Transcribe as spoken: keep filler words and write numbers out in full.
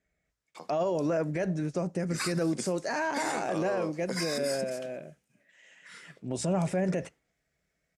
اه والله بجد بتقعد تعمل كده وتصوت اه لا اه. بجد آه، مصارعة فعلا انت